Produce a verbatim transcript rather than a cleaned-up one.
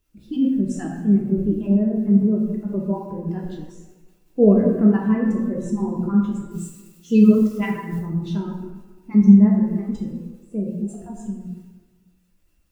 hid herself in it with the air and look of a vulgar duchess, for, from the height of her small consciousness, she looked down upon the shop, and never entered, save as a customer.